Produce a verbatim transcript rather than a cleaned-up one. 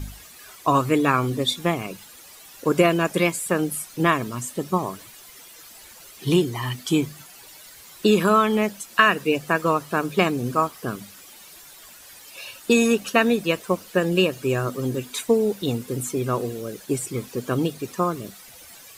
av Velanders väg och den adressens närmaste bar. Lilla Gud. I hörnet Arbetargatan Fleminggatan. I klamydiatoppen levde jag under två intensiva år i slutet av nittiotalet.